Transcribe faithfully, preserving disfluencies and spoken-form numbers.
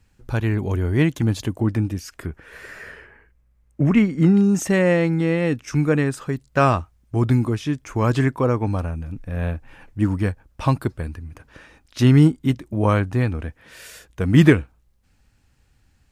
팔 일 월요일 김현철의 골든디스크. 우리 인생의 중간에 서 있다. 모든 것이 좋아질 거라고 말하는 예, 미국의 펑크 밴드입니다. 지미 잇 월드의 노래 The Middle.